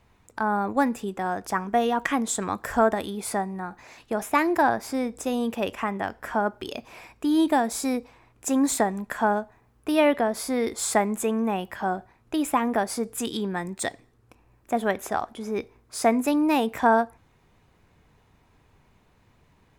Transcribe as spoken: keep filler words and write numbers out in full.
呃问题的长辈要看什么科的医生呢？有三个是建议可以看的科别。第一个是精神科，第二个是神经内科，第三个是记忆门诊。再说一次哦，就是神经内科、